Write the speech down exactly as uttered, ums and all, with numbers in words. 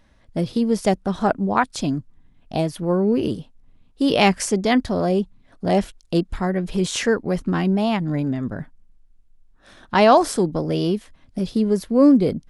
that he was at the hut watching, as were we. He accidentally left a part of his shirt with my man, remember. I also believe that he was wounded